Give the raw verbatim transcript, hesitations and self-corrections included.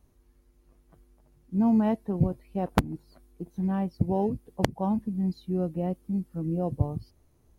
No matter what happens, it's a nice vote of confidence you're getting from your boss.